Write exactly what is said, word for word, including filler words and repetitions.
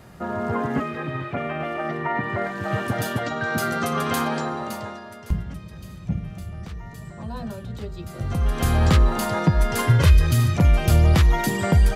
好烂哦，就只有几个。